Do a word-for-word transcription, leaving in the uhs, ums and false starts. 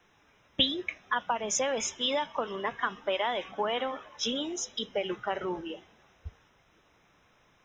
Pink aparece vestida con una campera de cuero, jeans y peluca rubia.